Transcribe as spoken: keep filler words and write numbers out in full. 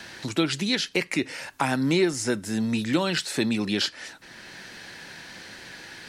Os dois dias é que, à mesa de milhões de famílias